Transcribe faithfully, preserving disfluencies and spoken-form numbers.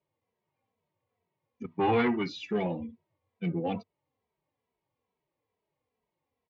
The boy was strong and wanted